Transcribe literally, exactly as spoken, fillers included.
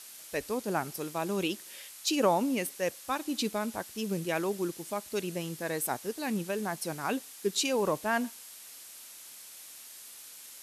Pe tot lanțul valoric, CIROM este participant activ în dialogul cu factorii de interes atât la nivel național cât și european